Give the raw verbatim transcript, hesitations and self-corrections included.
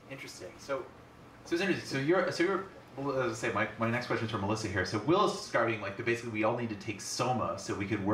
Interesting. So, so it's interesting. So you're, so you're, well, as I say, my, my next question is from Melissa here. So Will's describing like that basically we all need to take Soma so we could work